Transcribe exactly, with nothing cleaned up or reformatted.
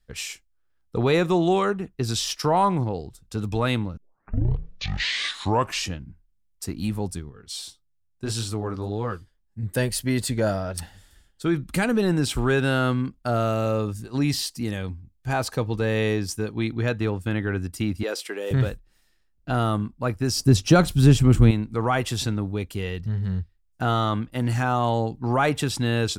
The way of the Lord is a stronghold to the blameless, destruction to evildoers. This is the word of the Lord. And thanks be to God. So we've kind of been in this rhythm of at least, you know, past couple days that we, we had the old vinegar to the teeth yesterday, but um, like this this juxtaposition between the righteous and the wicked, mm-hmm. um, and how righteousness,